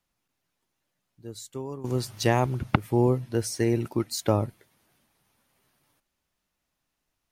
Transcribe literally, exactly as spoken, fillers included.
The store was jammed before the sale could start.